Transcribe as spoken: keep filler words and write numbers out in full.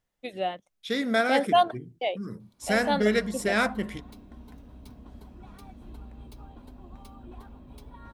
Güzel. Şeyi Ben merak sana ettim. şey, Hı. ben Sen sana böyle bir güzel. seyahat mi